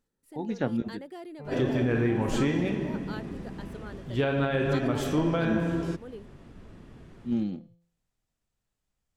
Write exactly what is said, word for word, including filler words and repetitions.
고기 잡는 che tiene dei mosini για να ετοιμαστούμε